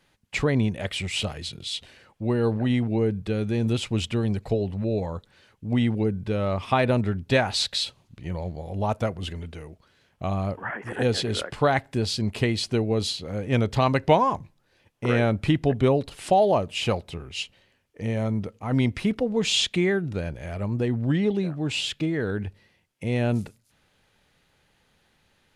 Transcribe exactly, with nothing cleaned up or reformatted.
training exercises where we would, uh, then this was during the Cold War, we would uh, hide under desks, you know, a lot that was going to do, uh, right. as, exactly. as practice in case there was uh, an atomic bomb. Right. And people built fallout shelters. And, I mean, people were scared then, Adam. They really yeah. were scared. And